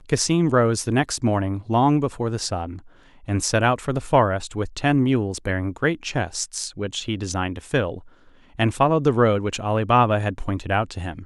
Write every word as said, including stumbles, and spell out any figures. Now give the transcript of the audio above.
Cassim rose the next morning long before the sun, and set out for the forest with ten mules bearing great chests which he designed to fill, and followed the road which Ali Baba had pointed out to him.